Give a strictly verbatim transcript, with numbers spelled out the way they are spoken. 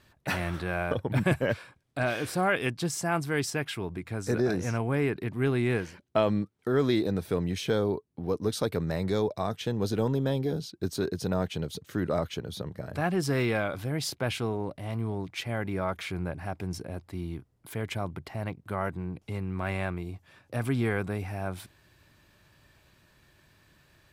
And uh, oh, uh, it's hard. It just sounds very sexual because it is. Uh, in a way it, it really is. Um, early in the film, you show what looks like a mango auction. Was it only mangoes? It's a, it's an auction of fruit auction of some kind. That is a uh, very special annual charity auction that happens at the Fairchild Botanic Garden in Miami. Every year they have